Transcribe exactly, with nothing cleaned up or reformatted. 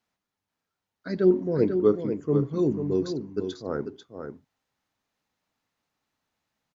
I don't mind working from home most of the time.